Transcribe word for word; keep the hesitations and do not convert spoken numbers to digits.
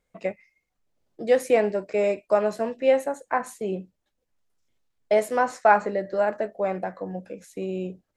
que yo siento que cuando son piezas así, es más fácil de tú darte cuenta como que si